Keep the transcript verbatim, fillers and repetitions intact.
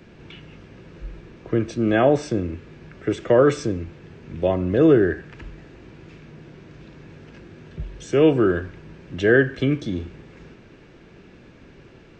Quentin Nelson, Chris Carson, Von Miller. Silver, Jared Pinkey.